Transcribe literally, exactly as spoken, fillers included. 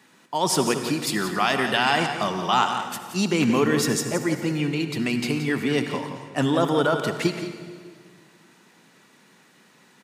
Also what keeps your ride or die alive. eBay Motors has everything you need to maintain your vehicle and level it up to peak